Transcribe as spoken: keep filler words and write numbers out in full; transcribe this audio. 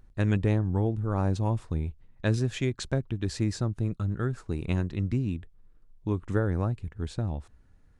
and Madame rolled her eyes awfully, as if she expected to see something unearthly, and, indeed, looked very like it herself.